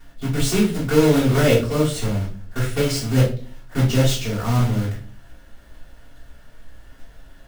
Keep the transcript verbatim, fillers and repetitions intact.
He perceived the girl in gray close to him, her face lit, her gesture onward.